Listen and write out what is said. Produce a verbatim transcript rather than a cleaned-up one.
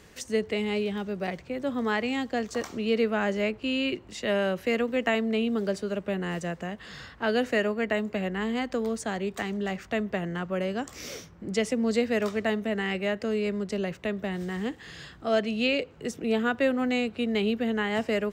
देते हैं यहाँ पे बैठ के। तो हमारे यहाँ कल्चर ये रिवाज है कि फेरों के टाइम नहीं मंगलसूत्र पहनाया जाता है। अगर फेरों के टाइम पहना है तो वो सारी टाइम लाइफ टाइम पहनना पड़ेगा। जैसे मुझे फेरों के टाइम पहनाया गया तो ये मुझे लाइफ टाइम पहनना है। और ये इस यहाँ पे उन्होंने कि नहीं पहनाया फेरों